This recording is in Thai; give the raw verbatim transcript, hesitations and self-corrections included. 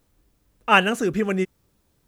อ่านหนังสือพิมพ์วันนี้